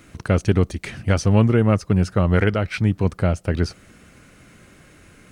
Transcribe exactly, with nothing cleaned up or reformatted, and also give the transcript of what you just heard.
podcaste Dotyk. Ja som Ondrej Macko, dneska máme redakčný podcast, takže